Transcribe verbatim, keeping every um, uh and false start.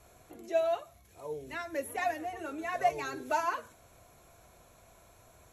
Jo. Oh. Now me say we no me abe yan ba.